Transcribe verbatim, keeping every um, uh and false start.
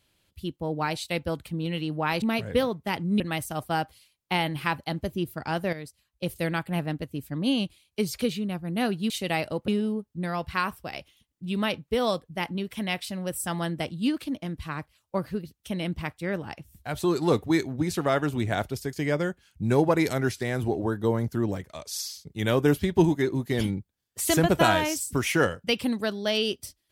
people? Why should I build community? Why might right. build that new myself up and have empathy for others if they're not going to have empathy for me? Is because you never know. You should I open a new neural pathway? You might build that new connection with someone that you can impact or who can impact your life. Absolutely. Look, we we survivors, we have to stick together. Nobody understands what we're going through like us. You know, there's people who can, who can sympathize, sympathize for sure. They can relate.